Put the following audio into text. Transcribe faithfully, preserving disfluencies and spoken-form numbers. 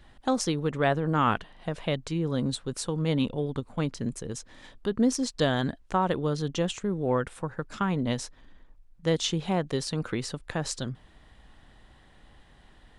Elsie would rather not have had dealings with so many old acquaintances, but Missus Dunn thought it was a just reward for her kindness that she had this increase of custom.